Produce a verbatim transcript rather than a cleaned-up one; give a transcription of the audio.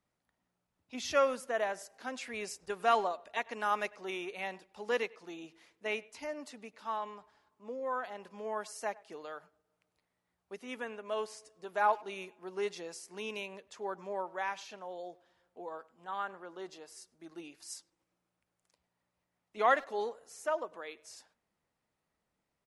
He shows that as countries develop economically and politically, they tend to become more and more secular, with even the most devoutly religious leaning toward more rational or non-religious beliefs. The article celebrates